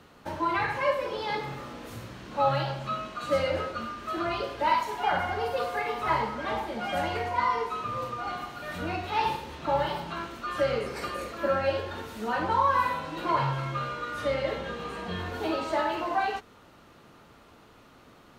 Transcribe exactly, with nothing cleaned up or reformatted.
Point our toes again. Point, two, three, back to work. Let me see pretty toes. Madison, show me your toes. Here, Kate. Point, two, three, one more. Point, two. Can you show me the right?